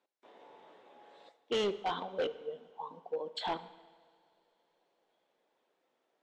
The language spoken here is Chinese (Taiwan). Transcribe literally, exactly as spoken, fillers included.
立法委员黄国昌